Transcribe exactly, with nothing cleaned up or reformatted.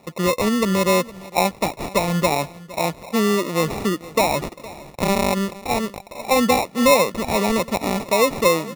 If you're in the middle of that standoff of who will shoot first. Um, and on that note, I wanted to ask also,